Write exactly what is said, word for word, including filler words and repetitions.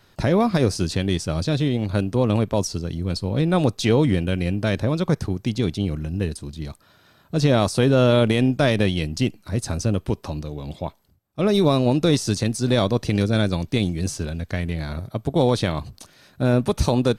台湾还有史前历史啊，相信很多人会抱持着疑问说，哎，那么久远的年代，台湾这块土地就已经有人类的足迹啊，而且啊，随着年代的演进，还产生了不同的文化。而那以往我们对史前资料都停留在那种电影原始人的概念啊，啊不过我想啊，呃，不同的